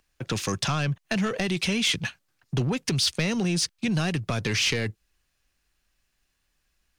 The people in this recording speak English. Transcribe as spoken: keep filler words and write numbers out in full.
of her time and her education. The victims' families, united by their shared